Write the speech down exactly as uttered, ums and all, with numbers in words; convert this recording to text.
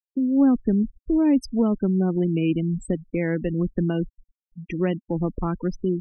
"Welcome, thrice welcome, lovely maiden," said Garabin with the most dreadful hypocrisy.